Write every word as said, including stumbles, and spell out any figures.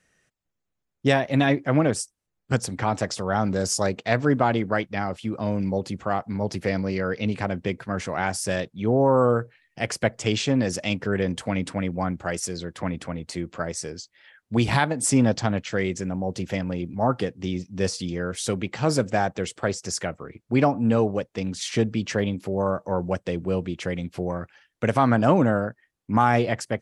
Yeah. And I, I want to put some context around this. Like everybody right now, if you own multi multifamily or any kind of big commercial asset, your expectation is anchored in twenty twenty-one prices or twenty twenty-two prices. We haven't seen a ton of trades in the multifamily market these this year. So because of that, there's price discovery. We don't know what things should be trading for or what they will be trading for. But if I'm an owner, my expectation